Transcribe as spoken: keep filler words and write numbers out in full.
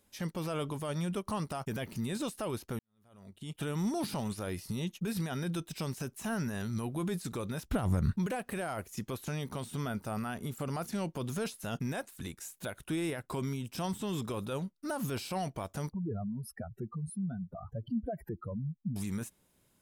się po zalogowaniu do konta, jednak nie zostały spełnione warunki, które muszą zaistnieć, by zmiany dotyczące ceny mogły być zgodne z prawem. Brak reakcji po stronie konsumenta na informację o podwyżce Netflix traktuje jako milczącą zgodę na wyższą opłatę pobieraną z karty konsumenta. Takim praktykom mówimy